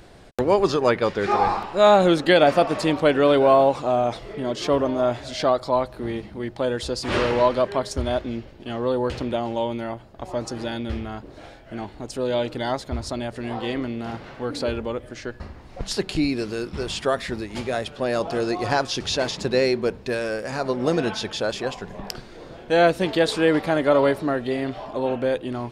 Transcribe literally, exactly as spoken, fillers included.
What was it like out there today? Uh, it was good. I thought the team played really well. Uh, you know, it showed on the shot clock. We we played our systems really well, got pucks to the net, and you know really worked them down low in their offensive end. And uh, you know that's really all you can ask on a Sunday afternoon game, and uh, we're excited about it for sure. What's the key to the the structure that you guys play out there? That you have success today, but uh, have a limited success yesterday. Yeah, I think yesterday we kind of got away from our game a little bit. You know,